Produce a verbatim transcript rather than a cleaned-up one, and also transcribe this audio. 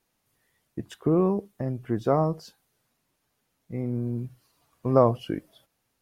It's cruel and results in lawsuits.